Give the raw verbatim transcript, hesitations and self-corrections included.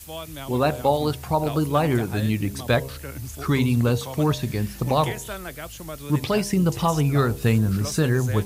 Well, that ball is probably lighter than you'd expect, creating less force against the bottle. Replacing the polyurethane in the center with